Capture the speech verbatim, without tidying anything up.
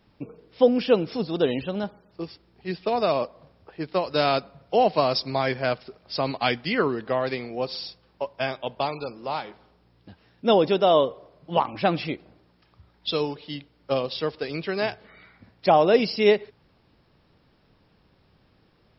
丰盛富足的人生呢？ So he thought that he thought that all of us might have some idea regarding what's an abundant life. 那我就到网上去。So he uh, surfed the internet. 找了一些